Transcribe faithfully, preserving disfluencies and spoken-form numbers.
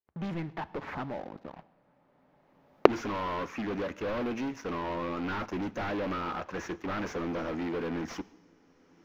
diventato famoso? Io sono figlio di archeologi, sono nato in Italia, ma a tre settimane sono andato a vivere nel sud